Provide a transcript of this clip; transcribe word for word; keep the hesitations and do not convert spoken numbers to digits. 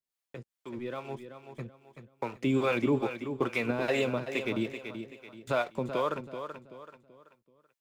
estuviéramos en, en, contigo en el grupo, porque nadie más te quería. O sea, con todo, con todo, con todo.